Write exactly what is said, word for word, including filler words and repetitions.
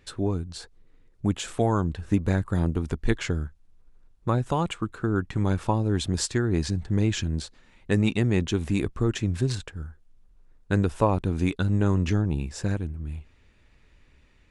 woods, which formed the background of the picture, my thoughts recurred to my father's mysterious intimations and the image of the approaching visitor, and the thought of the unknown journey saddened me.